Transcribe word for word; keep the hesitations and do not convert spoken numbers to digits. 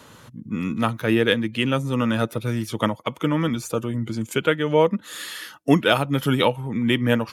nach dem Karriereende gehen lassen, sondern er hat tatsächlich sogar noch abgenommen, ist dadurch ein bisschen fitter geworden. Und er hat natürlich auch nebenher noch